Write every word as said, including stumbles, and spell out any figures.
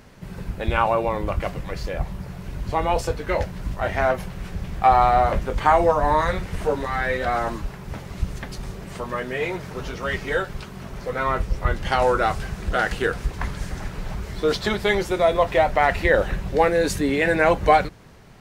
And now I want to look up at my sail. So I'm all set to go. I have uh, the power on for my um, for my main, which is right here. So now I've, I'm powered up back here. So there's two things that I look at back here. One is the in and out button.